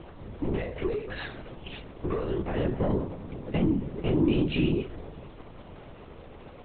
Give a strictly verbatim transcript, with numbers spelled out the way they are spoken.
Netflix, Golden Pineapple, and N B G.